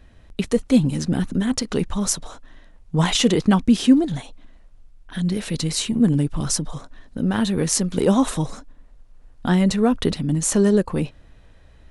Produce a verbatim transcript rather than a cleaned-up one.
If the thing is mathematically possible, why should it not be humanly? And if it is humanly possible, the matter is simply awful. I interrupted him in his soliloquy.